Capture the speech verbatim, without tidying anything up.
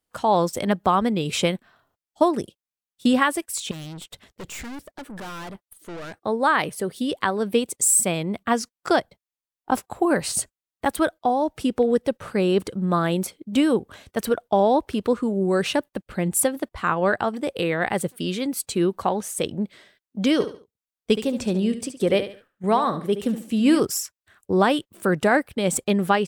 calls an abomination holy. He has exchanged the truth of God for a lie. So he elevates sin as good. Of course, that's what all people with depraved minds do. That's what all people who worship the prince of the power of the air, as Ephesians two calls Satan, do. They continue to get it wrong. They confuse light for darkness and vice